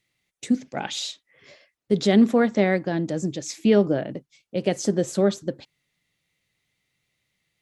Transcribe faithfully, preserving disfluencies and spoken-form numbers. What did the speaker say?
toothbrush. The Gen four Theragun doesn't just feel good, it gets to the source of the pain.